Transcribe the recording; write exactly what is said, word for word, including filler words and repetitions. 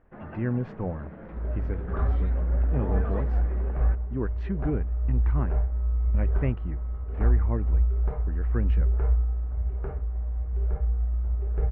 Dear Miss Thorne, he said earnestly, in a low voice, you are too good and kind, and I thank you very heartily for your friendship.